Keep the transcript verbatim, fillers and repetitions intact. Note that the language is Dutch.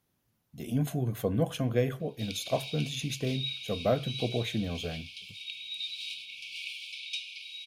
De invoering van nog zo'n regel in het strafpuntensysteem zou buitenproportioneel zijn.